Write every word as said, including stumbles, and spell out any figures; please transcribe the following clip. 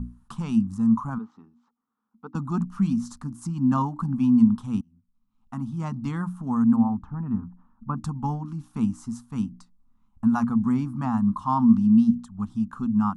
caves and crevices, but the good priest could see no convenient cave, and he had therefore no alternative but to boldly face his fate, and like a brave man calmly meet what he could not